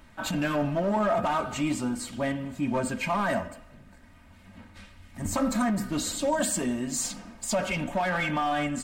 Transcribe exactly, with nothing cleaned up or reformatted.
to know more about Jesus when he was a child. And sometimes the sources such inquiring minds